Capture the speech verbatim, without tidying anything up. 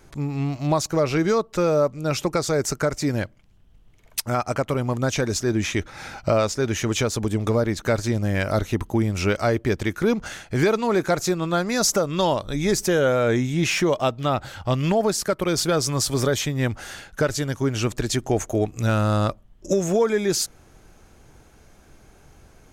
Москва живет. Что касается картины, о которой мы в начале следующих, следующего часа будем говорить, картины Архипа Куинджи «Айпетри Крым». Вернули картину на место, но есть еще одна новость, которая связана с возвращением картины Куинджи в Третьяковку. Уволили